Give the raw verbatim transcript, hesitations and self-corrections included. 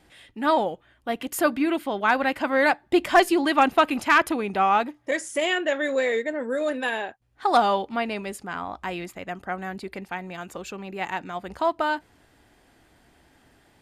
No, like, it's so beautiful. Why would I cover it up? Because you live on fucking Tatooine, dog. There's sand everywhere. You're gonna ruin that. Hello, my name is Mel. I use they, them pronouns. You can find me on social media at Melvin Culpa.